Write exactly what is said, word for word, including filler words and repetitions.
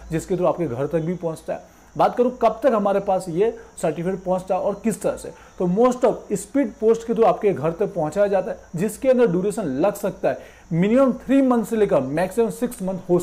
जिसके थ्रू आपके घर तक भी पहुंचता है। बात करूं कब तक हमारे पास ये सर्टिफिकेट पहुंचता है और किस तरह से, तो मोस्ट ऑफ स्पीड पोस्ट के थ्रू आपके घर तक पहुंचाया जाता है, जिसके अंदर ड्यूरेशन लग सकता है मिनिमम थ्री मंथ से लेकर मैक्सिमम सिक्स मंथ हो